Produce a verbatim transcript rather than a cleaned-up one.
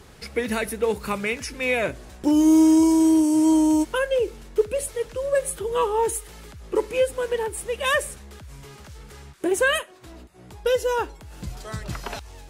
Spielt halt doch kein Mensch mehr. Buh. Anni, du bist nicht du, wenn du Hunger hast. Probier's mal mit einem Snickers. Besser? Besser.